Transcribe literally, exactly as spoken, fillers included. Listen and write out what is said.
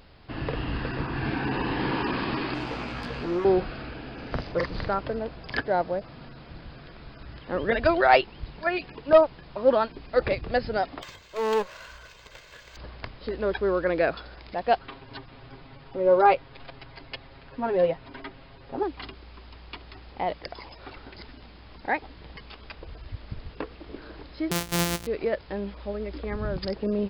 Ooh. But if you stop in the driveway, and we're gonna go right. Wait, no, hold on. Okay, messing up. Oh, she didn't know which way we were gonna go. Back up. We're gonna go right. Come on, Amelia. Come on. At it, girl. All right. She's do it yet, and holding a camera is making me